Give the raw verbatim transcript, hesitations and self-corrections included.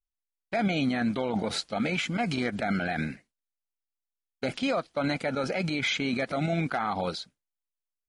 Keményen dolgoztam, és megérdemlem. De ki adta neked az egészséget a munkához?